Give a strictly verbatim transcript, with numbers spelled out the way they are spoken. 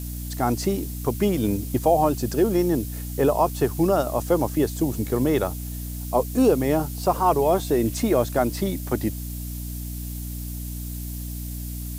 garanti på bilen i forhold til drivlinjen, eller op til et hundrede og femogfirs tusind kilometer. Og ydermere, så har du også en ti års garanti på dit